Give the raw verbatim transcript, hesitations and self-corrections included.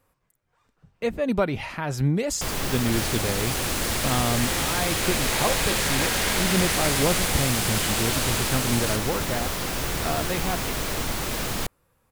if anybody has missed the news today, um, I couldn't help but see it, even if I wasn't paying attention to it, because the company that I work at, uh, they have